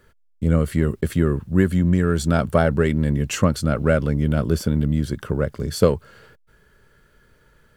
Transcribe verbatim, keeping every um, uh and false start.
You know, if your if your rearview mirror is not vibrating and your trunk's not rattling, you're not listening to music correctly. So